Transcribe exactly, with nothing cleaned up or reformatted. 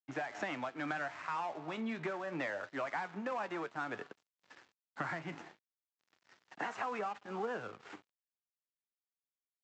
exact same. Like no matter how, when you go in there, you're like, I have no idea what time it is, right? That's how we often live.